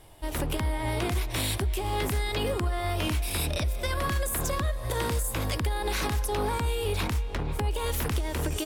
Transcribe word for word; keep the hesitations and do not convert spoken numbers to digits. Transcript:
Forget who cares anyway? If they wanna stop us, they're gonna have to wait. Forget, forget, forget.